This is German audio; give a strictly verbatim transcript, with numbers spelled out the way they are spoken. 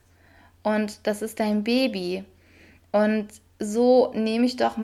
und das ist dein Baby. Und so nehme ich doch